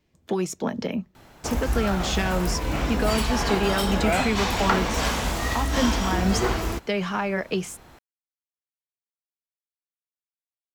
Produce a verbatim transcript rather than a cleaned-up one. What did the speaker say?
voice blending. Typically on shows, you go into the studio, you do pre-records. Oftentimes, they hire a